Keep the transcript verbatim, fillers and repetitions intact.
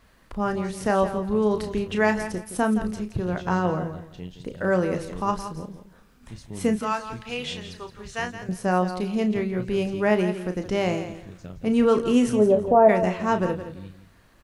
Upon yourself a rule to be dressed at some particular hour, the earliest possible, since occupations will present themselves to hinder your being ready for the day, and you will easily acquire the habit of it.